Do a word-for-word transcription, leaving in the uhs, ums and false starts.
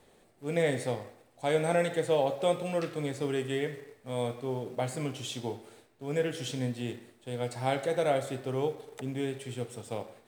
은혜에서 과연 하나님께서 어떤 통로를 통해서 우리에게 어, 또 말씀을 주시고 또 은혜를 주시는지 저희가 잘 깨달아 알 수 있도록 인도해 주시옵소서.